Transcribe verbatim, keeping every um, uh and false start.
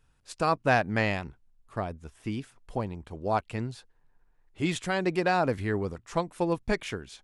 "Stop that man!" cried the thief, pointing to Watkins. "He's trying to get out of here with a trunk full of pictures."